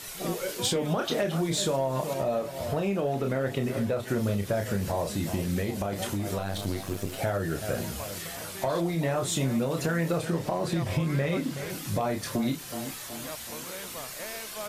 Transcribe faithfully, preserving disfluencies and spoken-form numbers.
So much as we saw uh, plain old American industrial manufacturing policy being made by tweet last week with the carrier thing, are we now seeing military industrial policy being made by tweet?